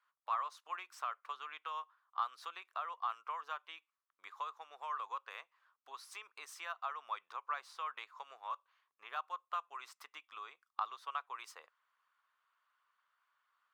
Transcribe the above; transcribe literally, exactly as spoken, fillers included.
পাৰস্পৰিক স্বাৰ্থজড়িত আঞ্চলিক আৰু আন্তৰ্জাতিক বিষয়সমূহৰ লগতে পশ্চিম এছিয়া আৰু মধ্যপ্ৰাচ্যৰ দেশসমূহত নিৰাপত্তা পৰিস্থিতিক লৈ আলোচনা কৰিছে।